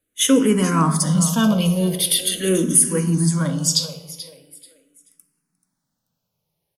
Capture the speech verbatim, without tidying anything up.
Shortly thereafter, his family moved to Toulouse, where he was raised.